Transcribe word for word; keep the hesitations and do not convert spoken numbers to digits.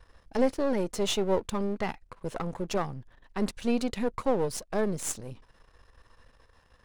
A little later she walked on deck with Uncle John and pleaded her cause earnestly.